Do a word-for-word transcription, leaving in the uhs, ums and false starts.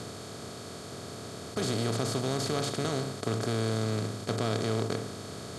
Pois, e eu faço o balanço e eu acho que não, porque epá, eu,